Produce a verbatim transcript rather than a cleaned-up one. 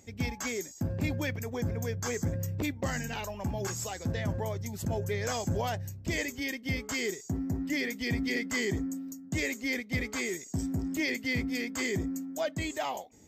to get it, get it. He whipping it, whipping it, whipping, whipping it. He burning out on a motorcycle. Damn, bro, you smoked that up, boy. Get it, get it, get it, get it. Get it, get it, get it, get it. Get it, get it, get it, get it. Get it, get it, get it, get it. What D-Dog?